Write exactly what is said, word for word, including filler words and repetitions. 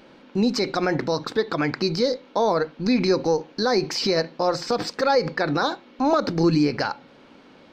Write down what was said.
नीचे comment box पे comment कीजिए और वीडियो को लाइक, शेयर और सब्सक्राइब करना मत भूलिएगा।